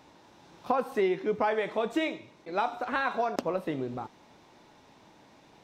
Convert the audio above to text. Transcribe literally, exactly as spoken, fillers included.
ข้อสี่คือ private coaching รับห้าคนคนละ สี่หมื่น บาท